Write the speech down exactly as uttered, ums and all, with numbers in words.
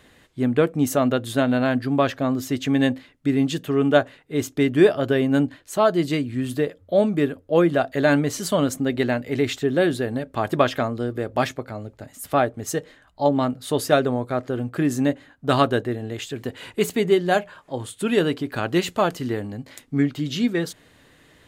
yirmi dört Nisan'da düzenlenen Cumhurbaşkanlığı seçiminin birinci turunda S P D adayının sadece yüzde on bir oyla elenmesi sonrasında gelen eleştiriler üzerine parti başkanlığı ve başbakanlıktan istifa etmesi Alman sosyal demokratların krizini daha da derinleştirdi. S P D'liler Avusturya'daki kardeş partilerinin mülteci ve